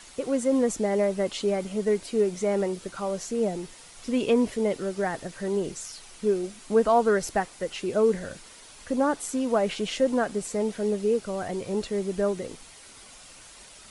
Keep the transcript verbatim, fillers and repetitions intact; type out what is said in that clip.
It was in this manner that she had hitherto examined the Colosseum, to the infinite regret of her niece, who, with all the respect that she owed her, could not see why she should not descend from the vehicle and enter the building.